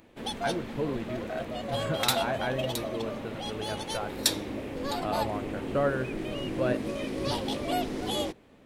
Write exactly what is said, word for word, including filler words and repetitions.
I would totally do that. I, I think Malik Willis doesn't really have a shot to be uh, a long-term starter, but